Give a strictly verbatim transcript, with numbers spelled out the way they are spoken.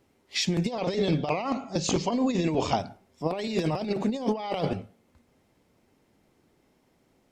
Kecmen-d iɣerdayen n berra ad ssufɣen wid n uxxam. Teḍra yid-neɣ am nekkni d Waɛraben.